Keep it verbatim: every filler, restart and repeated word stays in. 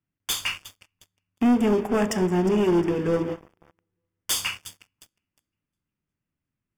Mji mkuu wa Tanzania ni Dodoma.